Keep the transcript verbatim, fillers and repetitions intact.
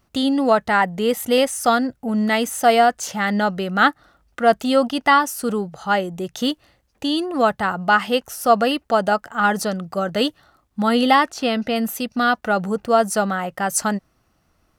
तिनवटा देशले सन् उन्नाइस सय छयानब्बेमा प्रतियोगिता सुरु भएदेखि तिनवटाबाहेक सबै पदक आर्जन गर्दै महिला च्याम्पियनसिपमा प्रभुत्व जमाएका छन्।